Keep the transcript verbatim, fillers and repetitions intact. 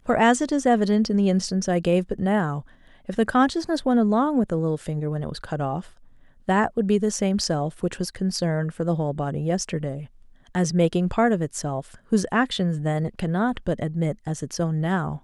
For as it is evident in the instance I gave but now, if the consciousness went along with the little finger when it was cut off, that would be the same self which was concerned for the whole body yesterday, as making part of itself, whose actions then it cannot but admit as its own now.